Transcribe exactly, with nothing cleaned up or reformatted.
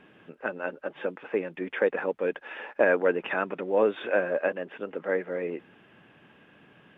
and, and, and sympathy and do try to help out uh, where they can. But there was uh, an incident, a very, very